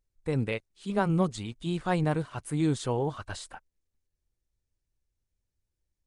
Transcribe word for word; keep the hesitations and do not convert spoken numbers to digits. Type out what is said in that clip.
点で悲願の ジーピー ファイナル初優勝を果たした。